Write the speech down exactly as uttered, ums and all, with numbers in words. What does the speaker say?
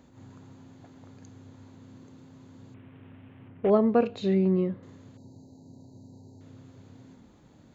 lamborghini